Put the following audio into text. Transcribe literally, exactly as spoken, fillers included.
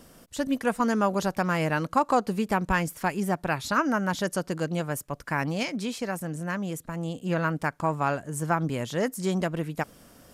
Przed mikrofonem Małgorzata Majeran-Kokot. Witam Państwa i zapraszam na nasze cotygodniowe spotkanie. Dziś razem z nami jest pani Jolanta Kowal z Wambierzyc. Dzień dobry, witam.